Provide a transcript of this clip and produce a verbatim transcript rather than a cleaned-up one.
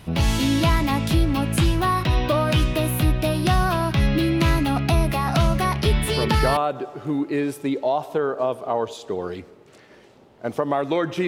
嫌な気持ちは置いて捨てよう。みんなの笑顔が一番。From God, who is the author of our story, and from our Lord Jesus